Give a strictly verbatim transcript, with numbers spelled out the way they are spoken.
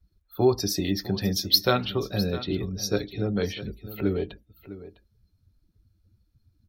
Vortices contain substantial energy in the circular motion of the fluid.